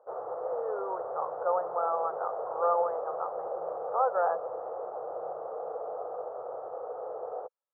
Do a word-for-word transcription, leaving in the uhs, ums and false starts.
Ew, it's not going well, I'm not growing, I'm not making any progress.